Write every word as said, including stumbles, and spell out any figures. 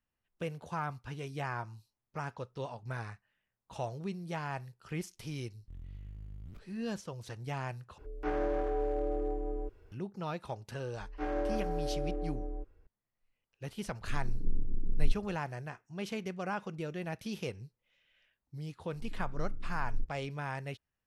เป็นความพยายามปรากฏตัวออกมาของวิญญาณคริสตินเพื่อส่งสัญญาณของลูกน้อยของเธอที่ยังมีชีวิตอยู่และที่สำคัญในช่วงเวลานั้นน่ะไม่ใช่เดโบราคนเดียวด้วยนะที่เห็นมีคนที่ขับรถผ่านไปมาใน